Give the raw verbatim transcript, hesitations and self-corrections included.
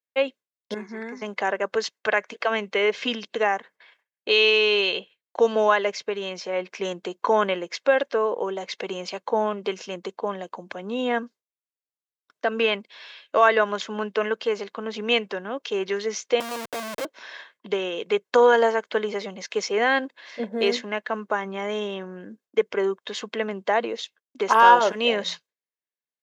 Ok, que es el que Ujú. se encarga pues prácticamente de filtrar eh, cómo va la experiencia del cliente con el experto o la experiencia con, del cliente con la compañía. También evaluamos un montón lo que es el conocimiento, ¿no? Que ellos estén de, de todas las actualizaciones que se dan. Es Ujú. una campaña de, mm, de productos suplementarios de Ah, Estados okey. Unidos.